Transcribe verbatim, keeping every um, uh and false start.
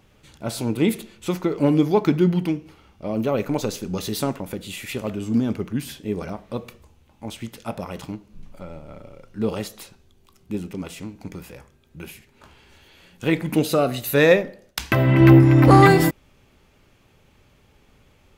à son drift, sauf qu'on ne voit que deux boutons. Alors on me dire, mais comment ça se fait? Bon, c'est simple, en fait, il suffira de zoomer un peu plus, et voilà, hop, ensuite apparaîtront euh, le reste des automations qu'on peut faire dessus. Réécoutons ça vite fait.